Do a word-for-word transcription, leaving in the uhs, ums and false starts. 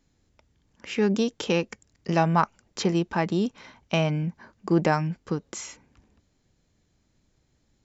Sugee Cake Lemak Cili Padi and Gudeg Putih